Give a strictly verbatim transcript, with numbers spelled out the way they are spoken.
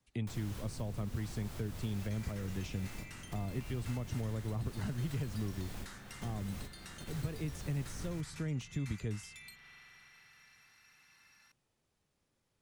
into Assault on Precinct thirteen Vampire Edition. Uh, it feels much more like a Robert Rodriguez movie. Um, but it's, and it's so strange too, because